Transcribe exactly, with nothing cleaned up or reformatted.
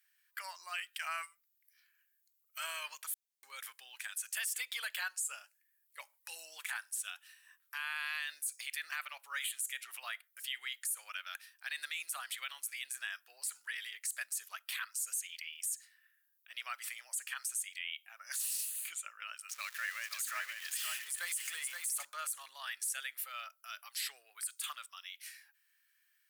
got, like, um, uh, what the f*** is the word for ball cancer? Testicular cancer. Got ball cancer. And he didn't have an operation scheduled for, like, a few weeks or whatever. And in the meantime, she went onto the internet and bought some really expensive, like, cancer C Ds. And you might be thinking, what's a cancer C D? Because I realise that's not a great way of describing it. It's basically some person online selling for, uh, I'm sure, what was a ton of money,